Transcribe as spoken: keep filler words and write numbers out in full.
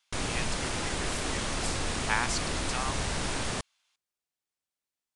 Can't refuse. Asked Tom.